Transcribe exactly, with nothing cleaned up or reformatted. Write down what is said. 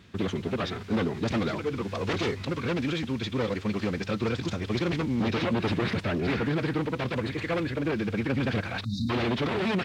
último asunto, ¿qué pasa? Endoleón, ya está endoleado. Estoy preocupado. ¿Por qué? Hombre, porque realmente yo no sé si tu tesitura radiofónica últimamente está a la altura de las circunstancias, porque es que ahora mismo... Mi tesitura está extraño. Sí, porque es una tesitura un poco torta, porque es que acaban exactamente de pedirte canciones de Ángela Caras. No le he dicho nada.